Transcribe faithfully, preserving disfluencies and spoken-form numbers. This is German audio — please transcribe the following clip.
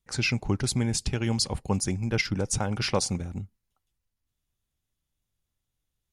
sächsischen Kultusministeriums aufgrund sinkender Schülerzahlen geschlossen werden.